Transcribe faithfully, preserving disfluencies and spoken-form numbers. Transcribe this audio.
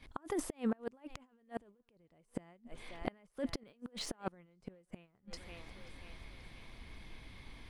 All the same, I would like to have another look at it, I said, I said and I slipped an English sovereign into his hand.